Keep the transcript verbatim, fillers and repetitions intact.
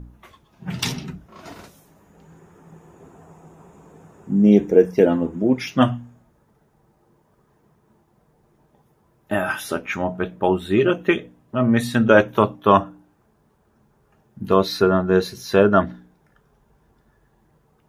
Nije pretjerano bučna. Evo, sad ćemo opet pauzirati. Ja mislim da je to to do sedamdeset sedam.